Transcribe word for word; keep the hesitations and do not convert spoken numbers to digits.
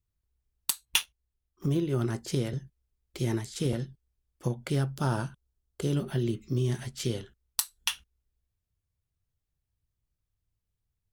Million acel tyen acel pok ki apar kelo alip mia acel.